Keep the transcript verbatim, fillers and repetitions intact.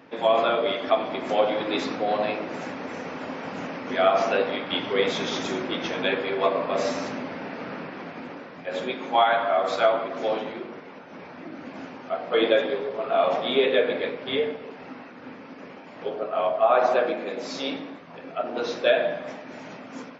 Father, we come before you this morning. We ask that you be gracious to each and every one of us as we quiet ourselves before you. I pray that you open our ear that we can hear, open our eyes that we can see and understand,